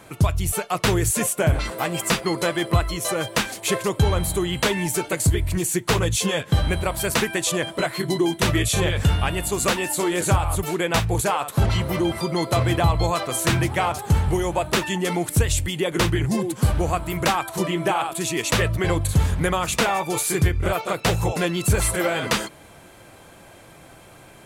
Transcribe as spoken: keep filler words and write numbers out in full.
Platí se a to je systém, ani chcípnout nevyplatí se. Všechno kolem stojí peníze, tak zvykni si konečně. Netrap se zbytečně, prachy budou tu věčně. A něco za něco je řád, co bude na pořád. Chudí budou chudnout, aby dál bohatý syndikát. Bojovat proti němu chceš být jak Robin Hood. Bohatým brát, chudým dát, přežiješ pět minut. Nemáš právo si vybrat, tak pochop, není cesty ven.